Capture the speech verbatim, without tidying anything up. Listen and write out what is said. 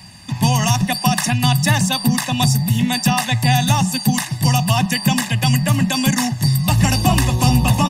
घोड़ा के पाछे नाचे सबूत मस्ती में जावे कैलाश कूट घोड़ा बाजे डम डम डम डम रू पकड़ बम बम बम